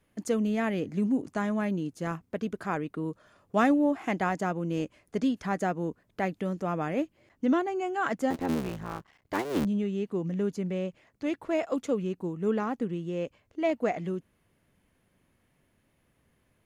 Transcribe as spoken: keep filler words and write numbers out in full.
အကြုံနေရတဲ့လူမှုအတိုင်းဝိုင်းနေကြားပဋိပက္ခတွေကိုဝိုင်းဝန်းဟန့်တားကြဖို့နဲ့သတိထားကြဖို့တိုက်တွန်းသွားပါတယ်။မြန်မာနိုင်ငံကအကြမ်းဖက်မှုတွေဟာတိုင်းပြည်ညီညွတ်ရေးကိုမလိုချင်ပဲသွေးခွဲအုပ်ချုပ်ရေးကိုလိုလားသူတွေရဲ့လှည့်ကွက်အလို